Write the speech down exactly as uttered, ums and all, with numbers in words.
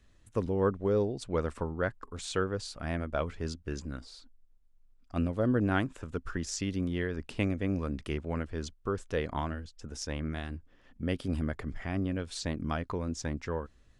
If the Lord wills, whether for wreck or service, I am about his business. On November ninth of the preceding year, the King of England gave one of his birthday honours to the same man, making him a companion of Saint Michael and Saint George.